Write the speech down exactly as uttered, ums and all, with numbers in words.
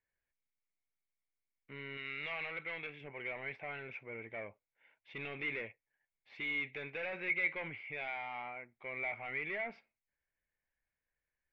Mm, no, no le preguntes eso porque la mami estaba en el supermercado. Sino dile, si te enteras de que hay comida con las familias,